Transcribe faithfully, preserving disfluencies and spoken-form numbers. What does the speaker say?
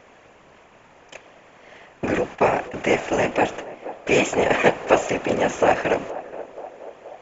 Группа Def Leppard, песня «Посыпь меня сахаром».